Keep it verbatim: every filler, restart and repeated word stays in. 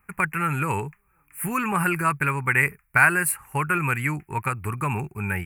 పట్టణంలో ఫూల్ మహల్గా పిలువబడే palace hotel మరియు ఒక దుర్గము ఉన్నాయి.